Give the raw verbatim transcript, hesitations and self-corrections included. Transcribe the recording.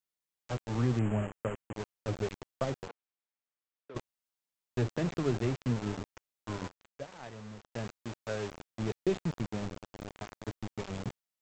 I really want to start to work a good cycle. So the centralization is, is bad in the sense because the efficiency gains that you gain